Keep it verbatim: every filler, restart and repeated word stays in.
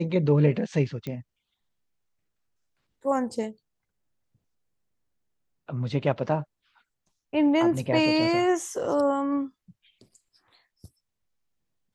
इनके दो लेटर सही सोचे हैं. कौन से? अब मुझे क्या पता, इंडियन आपने क्या सोचा था? स्पेस